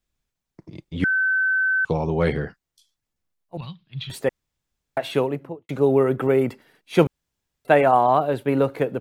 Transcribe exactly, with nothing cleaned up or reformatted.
You go all the way here. Oh, well, interesting. Shortly, Portugal were agreed. Should they are, as we look at the